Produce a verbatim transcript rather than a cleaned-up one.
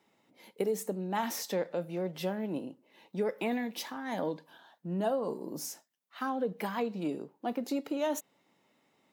It is the master of your journey. Your inner child knows how to guide you like a G P S.